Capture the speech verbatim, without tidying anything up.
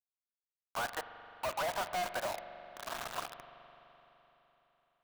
Voy a saltar, pero...